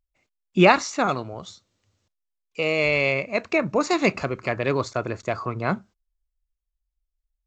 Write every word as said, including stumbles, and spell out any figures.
Η Arsenal όμως ε, έπιανε πόσα εφ έι Cup έπιανε ρε Κώστα τα τελευταία χρόνια.